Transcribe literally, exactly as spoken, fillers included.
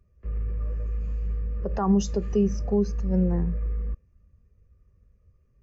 Потому что ты искусственная.